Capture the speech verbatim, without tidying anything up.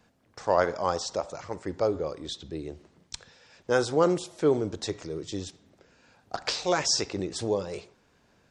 private eye stuff that Humphrey Bogart used to be in. Now, there's one film in particular which is a classic in its way.